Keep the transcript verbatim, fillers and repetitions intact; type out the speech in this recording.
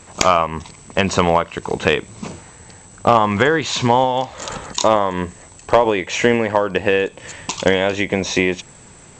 um, and some electrical tape. Um, very small, um, probably extremely hard to hit. I mean, as you can see, it's